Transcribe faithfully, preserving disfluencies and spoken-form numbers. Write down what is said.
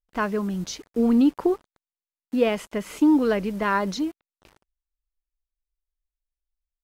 inacreditavelmente único, e esta singularidade